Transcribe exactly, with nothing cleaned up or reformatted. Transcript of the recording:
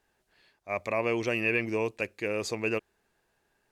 a práve už ani neviem kto, tak som vedel,